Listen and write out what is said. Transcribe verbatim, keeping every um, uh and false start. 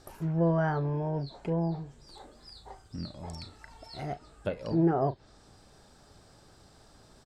Buwa mo to. No. Eh, no.